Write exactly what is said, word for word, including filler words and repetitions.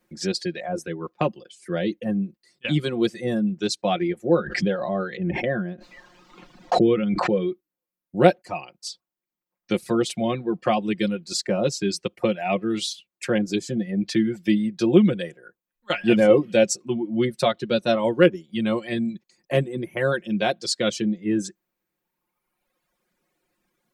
existed as they were published, right? And yeah. even within this body of work, there are inherent, quote unquote, retcons. The first one we're probably going to discuss is the Put Outers transition into the Deluminator. Right. You absolutely. know, that's we've talked about that already, you know, and and inherent in that discussion is